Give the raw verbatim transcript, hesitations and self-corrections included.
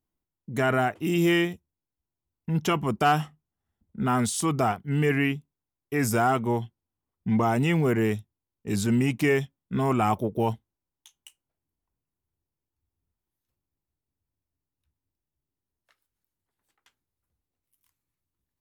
gara ihe nchọpụta na nsụda mmiri Ezeagụ mgbe anyị nwere ezumike n'ụlọ akwụkwọ.